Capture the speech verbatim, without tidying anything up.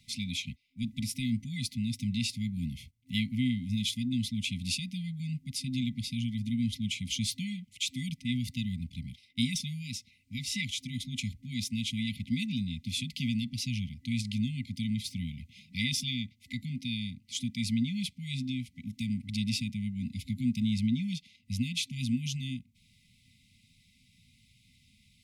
следующее. Вот представим поезд, у нас там десять вагонов. И вы, значит, в одном случае в десятый вагон подсадили пассажира, в другом случае в шестой, в четвертый и во второй, например. И если у вас во всех четырех случаях поезд начал ехать медленнее, то все-таки вина пассажира, то есть генома, который мы встроили. А если в каком-то что-то изменилось в поезде, там, где десятый вагон, а в каком-то не изменилось, значит, возможно...